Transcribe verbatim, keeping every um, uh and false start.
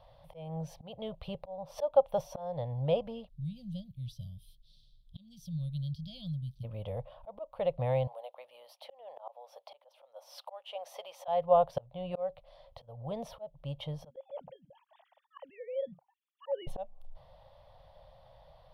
things, meet new people, soak up the sun, and maybe reinvent yourself. I'm Lisa Morgan, and today on The Weekly Reader, our book critic Marion Winnick reviews two new novels that take us from the scorching city sidewalks of New York to the windswept beaches of the Lisa?